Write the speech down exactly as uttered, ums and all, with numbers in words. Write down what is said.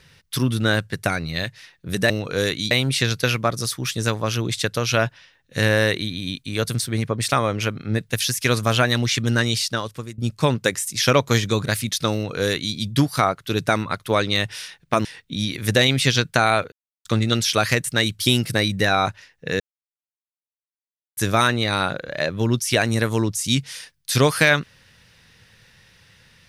trudne pytanie. Wydaje, wydaje mi się, że też bardzo słusznie zauważyłyście to, że I, i o tym sobie nie pomyślałem, że my te wszystkie rozważania musimy nanieść na odpowiedni kontekst i szerokość geograficzną i, i ducha, który tam aktualnie panuje. I wydaje mi się, że ta skądinąd szlachetna i piękna idea ewolucji, a nie rewolucji trochę